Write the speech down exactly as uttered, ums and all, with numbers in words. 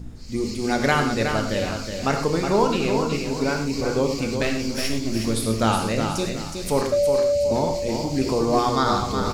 di, di una grande platea. Marco Mengoni è uno dei più grandi prodotti ben conosciuti di questo talent, for, for, no? Il pubblico lo ha amato